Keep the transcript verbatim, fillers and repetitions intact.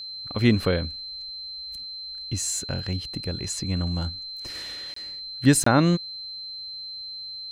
Auf jeden Fall ist eine richtig lässige Nummer. Wir sind